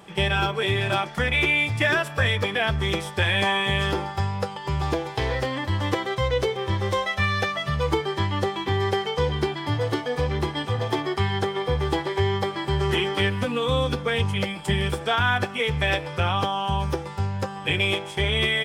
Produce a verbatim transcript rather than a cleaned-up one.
Get out with our pretty just baby that we stand. We get to know the way she just gotta get that dog. Then he